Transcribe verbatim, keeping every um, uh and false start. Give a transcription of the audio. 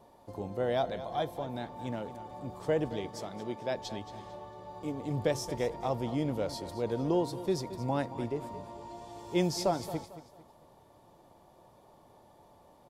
and very out there, but I find that, you know, incredibly exciting that we could actually in investigate other universes where the laws of physics might be different. In science fiction,